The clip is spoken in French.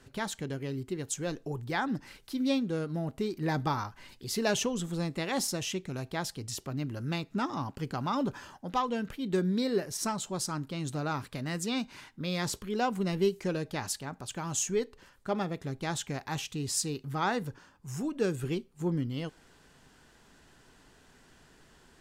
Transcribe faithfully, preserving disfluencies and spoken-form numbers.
casque de réalité virtuelle haut de gamme qui vient de monter la barre. Et si la chose vous intéresse, sachez que le casque est disponible maintenant en précommande. On parle d'un prix de mille cent soixante-quinze dollars canadiens, mais à ce prix-là, vous n'avez que le casque, hein, parce qu'ensuite, comme avec le casque H T C Vive, vous devrez vous munir